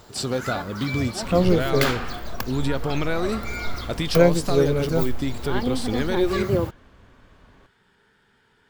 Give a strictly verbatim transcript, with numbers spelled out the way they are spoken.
sveta, biblický, že reálne ľudia pomreli a tí, čo ostali, akože boli tí, ktorí proste neverili.